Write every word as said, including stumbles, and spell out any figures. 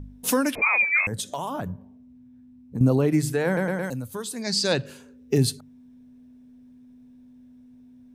furniture. It's odd. And the lady's there, and the first thing I said is,